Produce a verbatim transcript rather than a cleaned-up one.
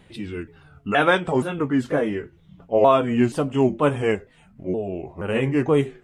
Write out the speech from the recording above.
चीज eleven thousand rupees का है ये, और ये सब जो ऊपर है वो रहेंगे कोई